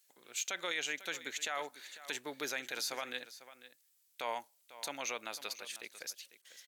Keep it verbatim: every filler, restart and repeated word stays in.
z czego, jeżeli ktoś by chciał, ktoś byłby zainteresowany, to co może od nas dostać w tej kwestii.